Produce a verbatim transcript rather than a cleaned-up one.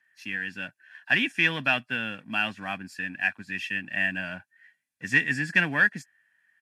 here is uh, how do you feel about the Miles Robinson acquisition? And uh, is it is this going to work? Is